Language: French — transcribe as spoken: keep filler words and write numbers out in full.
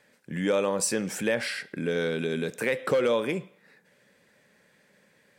lui a lancé une flèche, le, le, le trait coloré